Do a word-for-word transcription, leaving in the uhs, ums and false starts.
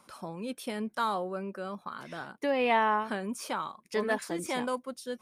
同一天到温哥华的。对呀、啊，很巧，真的很巧，我们之前都不知